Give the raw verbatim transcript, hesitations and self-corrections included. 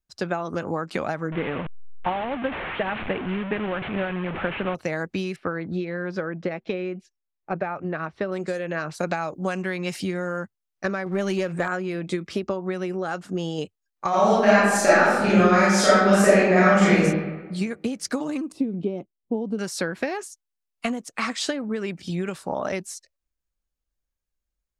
development work you'll ever do. All the stuff that you've been working on in your personal therapy for years or decades about not feeling good enough, about wondering if you're, am I really of value? Do people really love me? All of that stuff, you know, I struggle with setting boundaries. You, it's going to get pulled to the surface, and it's actually really beautiful. It's